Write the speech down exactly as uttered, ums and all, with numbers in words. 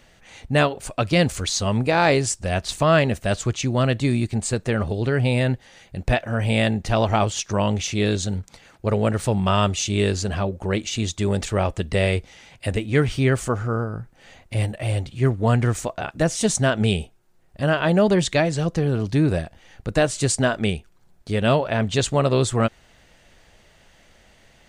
Now, again, for some guys, that's fine. If that's what you want to do, you can sit there and hold her hand and pet her hand and tell her how strong she is and what a wonderful mom she is and how great she's doing throughout the day and that you're here for her and, and you're wonderful. That's just not me. And I, I know there's guys out there that'll do that, but that's just not me. You know, I'm just one of those where I'm